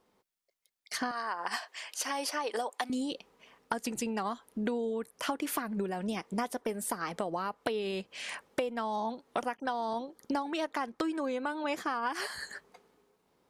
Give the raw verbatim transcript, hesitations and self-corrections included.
ค่ะใช่ๆแล้วอันนี้เอาจริงๆเนาะดูเท่าที่ฟังดูแล้วเนี่ยน่าจะเป็นสายแบบว่าเปย์เปย์น้องรักน้องน้องมีอาการตุ้ยนุ้ยมั่งไหมคะ